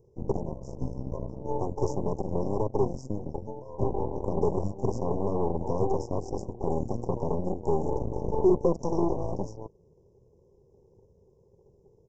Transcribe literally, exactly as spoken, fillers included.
La cosa matrimonial era previsible. Cuando dos expresaron la voluntad de casarse, sus parientes trataron de impedirlo. ¿Y por qué lo ignoras?